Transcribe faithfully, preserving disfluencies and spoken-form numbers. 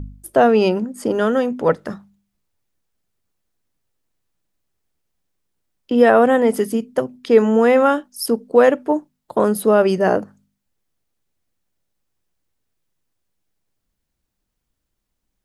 Está bien, si no, no importa. Y ahora necesito que mueva su cuerpo con suavidad.